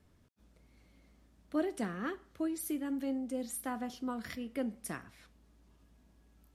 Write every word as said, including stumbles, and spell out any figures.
Bore da, pwy sydd am fynd i'r stafell molchi gyntaf?